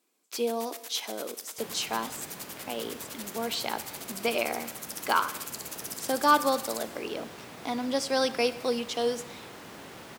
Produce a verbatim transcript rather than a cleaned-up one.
still chose to trust, praise, and worship their God. So God will deliver you. And I'm just really grateful you chose